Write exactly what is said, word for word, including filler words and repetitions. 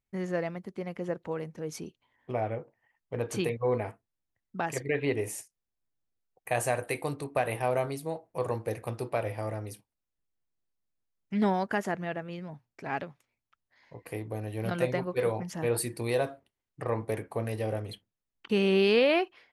necesariamente tiene que ser pobre, entonces sí. Claro. Bueno, te Sí, tengo una. ¿Qué vas. prefieres? ¿Casarte con tu pareja ahora mismo o romper con tu pareja ahora mismo? No, casarme ahora mismo, claro. Ok, bueno, yo no No lo tengo, tengo que pero, pensar. pero si tuviera romper con ella ahora mismo. ¿Qué?